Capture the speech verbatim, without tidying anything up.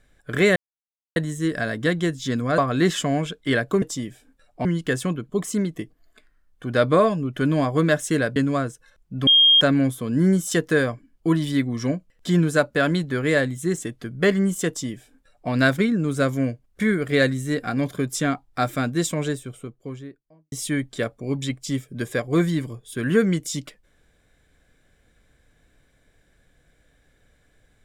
réalisé à la Gaguette Giennoise par l'échange et la coopérative en communication de proximité. Tout d'abord, nous tenons à remercier la Giennoise, dont notamment son initiateur Olivier Goujon, qui nous a permis de réaliser cette belle initiative. En avril, nous avons pu réaliser un entretien afin d'échanger sur ce projet ambitieux qui a pour objectif de faire revivre ce lieu mythique